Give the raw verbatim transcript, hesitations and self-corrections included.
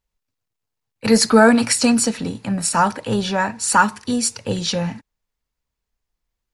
It is grown extensively in the South Asia, Southeast Asia,